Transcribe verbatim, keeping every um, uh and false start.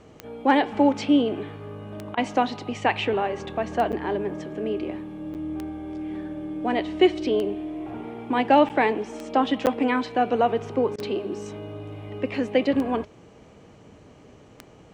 When at fourteen, I started to be sexualized by certain elements of the media. When at fifteen, my girlfriends started dropping out of their beloved sports teams because they didn't want